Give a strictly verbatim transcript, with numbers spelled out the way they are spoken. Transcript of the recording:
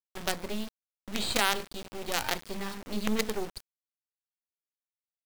बद्री विशाल की पूजा अर्चना नियमित रूप